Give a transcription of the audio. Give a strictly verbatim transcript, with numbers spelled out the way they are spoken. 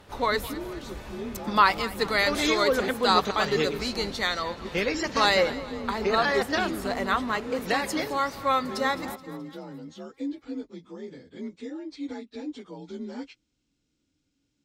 Of course, my Instagram shorts and stuff under the vegan channel, but I love this pizza, and I'm like, it's not too far from Javik's. Diamonds are independently graded and guaranteed identical to natural.